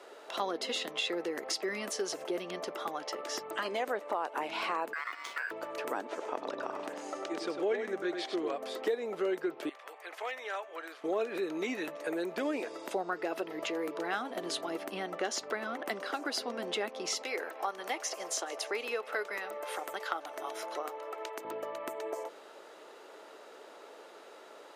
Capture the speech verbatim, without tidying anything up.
Politicians share their experiences of getting into politics. I never thought I had to run for public office. It's avoiding the big screw-ups, getting very good people, and finding out what is wanted and needed, and then doing it. Former Governor Jerry Brown and his wife Ann Gust Brown and Congresswoman Jackie Speer on the next Insights radio program from the Commonwealth Club.